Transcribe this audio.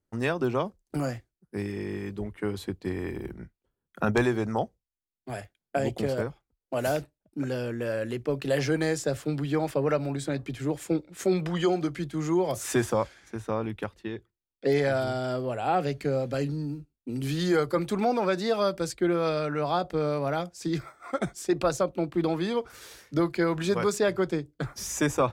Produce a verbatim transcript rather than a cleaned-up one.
dernière déjà. Ouais. Et donc, euh, c'était un bel événement. Ouais. Avec, beau concert. Euh, voilà, le, le, l'époque, la jeunesse à fond bouillant. Enfin voilà, Montluçon est depuis toujours. Fond, fond bouillant depuis toujours. C'est ça, c'est ça, le quartier. Et euh, mmh. voilà, avec euh, bah, une, une vie euh, comme tout le monde, on va dire, parce que le, le rap, euh, voilà, si, c'est pas simple non plus d'en vivre. Donc, euh, obligé ouais. de bosser à côté. C'est ça.